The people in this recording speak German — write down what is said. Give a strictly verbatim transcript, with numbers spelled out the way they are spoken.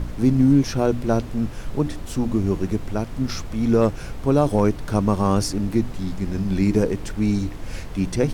Vinylschallplatten und zugehörige Plattenspieler, Polaroid-Kameras im gediegenen Lederetui. Die Technik